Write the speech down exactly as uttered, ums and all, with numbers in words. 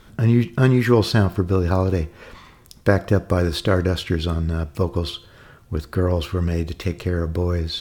Un- unusual sound for Billie Holiday, backed up by the Stardusters on uh, vocals, with girls were made to take care of boys.